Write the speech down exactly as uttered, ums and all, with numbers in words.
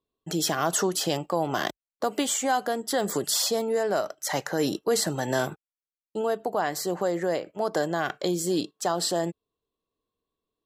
体想要出钱购买，都必须要跟政府签约了才可以。为什么呢？因为不管是辉瑞、莫德纳、A Z、嬌生，